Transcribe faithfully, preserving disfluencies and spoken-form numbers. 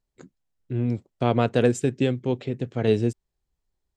para matar este tiempo, ¿qué te parece?